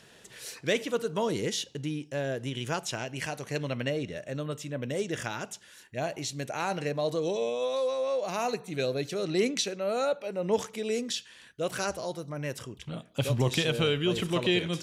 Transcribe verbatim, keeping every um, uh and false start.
Weet je wat het mooie is? Die, uh, die Rivazza, die gaat ook helemaal naar beneden. En omdat hij naar beneden gaat, ja, is met aanremmen altijd... Oh, oh, oh, haal ik die wel, weet je wel? Links en up en dan nog een keer links. Dat gaat altijd maar net goed. Ja, even, blokkeer, uh, even wieltje blokkeren.